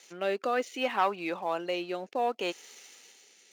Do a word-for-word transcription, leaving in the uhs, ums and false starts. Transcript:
人類該思考如何利用科技